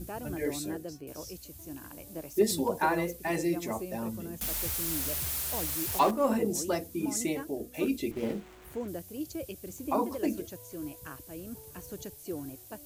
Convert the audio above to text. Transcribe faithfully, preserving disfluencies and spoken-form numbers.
Una donna davvero eccezionale. This will add it as a drop-down menu. I'll go ahead and select the sample page again. Fondatrice e presidente dell'associazione A P A I M, Associazione